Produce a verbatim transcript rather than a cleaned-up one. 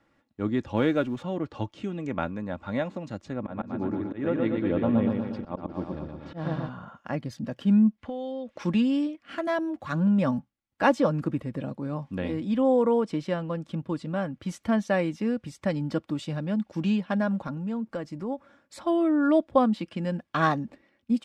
여기에 더해 가지고 서울을 더 키우는 게 맞느냐, 방향성 자체가 맞는지 모르겠다. 이런 얘기가 여담론에서 같이 나오고 있네요. 자, 알겠습니다. 김포, 구리, 하남, 광명까지 언급이 되더라고요. 네. 일 호로 제시한 건 김포지만 비슷한 사이즈, 비슷한 인접 도시 하면 구리, 하남, 광명까지도 서울로 포함시키는 안이